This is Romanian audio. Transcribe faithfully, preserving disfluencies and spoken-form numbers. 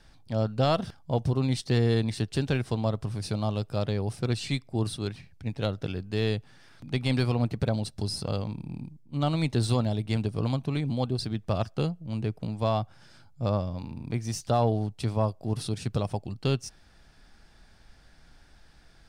dar au apărut niște, niște centre de formare profesională care oferă și cursuri, printre altele, de, de game development, e prea mult spus, în anumite zone ale game development-ului, în mod deosebit pe artă, unde cumva existau ceva cursuri și pe la facultăți.